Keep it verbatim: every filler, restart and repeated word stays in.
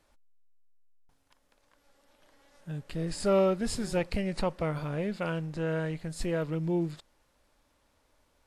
Okay, so this is a Kenyan top bar hive, and uh, you can see I've removed